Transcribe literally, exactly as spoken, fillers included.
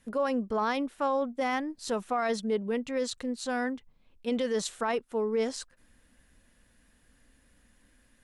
Going blindfold, then, so far as Midwinter is concerned, into this frightful risk?